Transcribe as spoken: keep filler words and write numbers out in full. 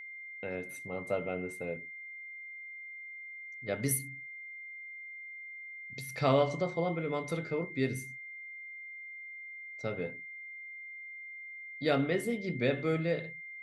Evet, mantar ben de severim. Ya biz biz kahvaltıda falan böyle mantarı kavurup yeriz. Tabii. Ya meze gibi böyle